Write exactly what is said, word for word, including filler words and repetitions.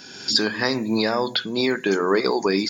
The hanging out near the railway